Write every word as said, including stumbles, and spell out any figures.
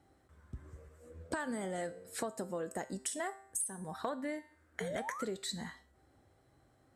Panele fotowoltaiczne, samochody elektryczne.